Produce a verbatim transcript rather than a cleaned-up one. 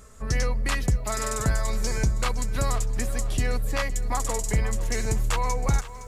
Real bitch, hundred rounds in a double drum. This a kill tech. Marco been in prison for a while.